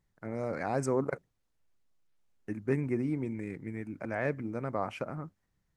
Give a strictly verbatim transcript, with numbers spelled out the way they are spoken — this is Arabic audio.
انا عايز اقول لك، البنج دي من من الالعاب اللي انا بعشقها.